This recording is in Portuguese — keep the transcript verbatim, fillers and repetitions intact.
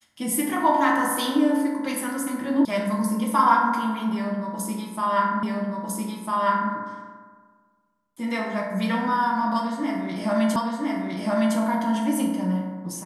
Porque se pra contrato assim, eu fico pensando sempre no que eu não vou conseguir falar com quem vendeu, não vou conseguir falar com eu, não vou conseguir falar. Entendeu? Já vira uma, uma bola de neve. E realmente é uma bola de neve. E realmente é um cartão de visita, né?